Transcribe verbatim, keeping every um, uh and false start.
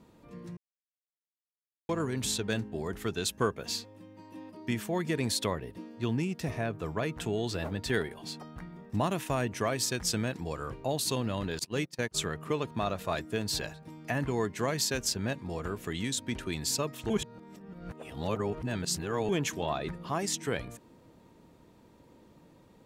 Quarter-inch cement board for this purpose. Before getting started, you'll need to have the right tools and materials. Modified dry set cement mortar, also known as latex or acrylic modified thin set, and or dry set cement mortar for use between subfloor mortar zero inch wide, high strength,